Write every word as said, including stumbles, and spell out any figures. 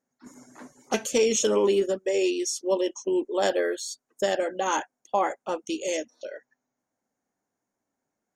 Occasionally, the maze will include letters that are not part of the answer.